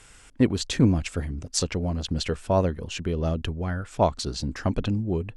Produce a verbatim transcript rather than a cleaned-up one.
It was too much for him that such a one as Mister Fothergill should be allowed to wire foxes in Trumpeton Wood,